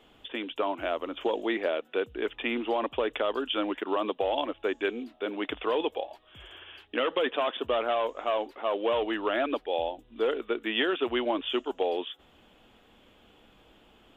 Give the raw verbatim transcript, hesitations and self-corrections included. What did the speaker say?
teams don't have, and it's what we had, that if teams want to play coverage, then we could run the ball, and if they didn't, then we could throw the ball. You know, everybody talks about how, how, how well we ran the ball. The, the, the years that we won Super Bowls,